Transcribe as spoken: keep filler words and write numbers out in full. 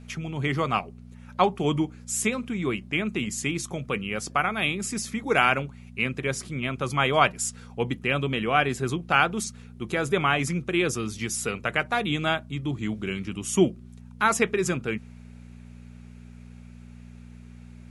sétimo no regional. Ao todo, cento e oitenta e seis companhias paranaenses figuraram entre as quinhentas maiores, obtendo melhores resultados do que as demais empresas de Santa Catarina e do Rio Grande do Sul. As representantes